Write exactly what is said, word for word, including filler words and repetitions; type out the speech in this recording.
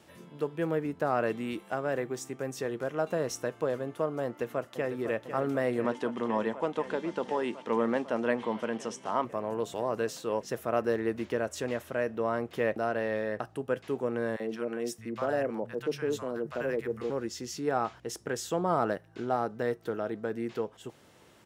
dobbiamo evitare di avere questi pensieri per la testa e poi eventualmente far chiarire al meglio Matteo Brunori. A quanto ho capito poi probabilmente andrà in conferenza stampa, non lo so adesso se farà delle dichiarazioni a freddo, anche dare a tu per tu con i giornalisti di Palermo. E tutto questo sono del parere che Brunori si sia espresso male, l'ha detto e l'ha ribadito su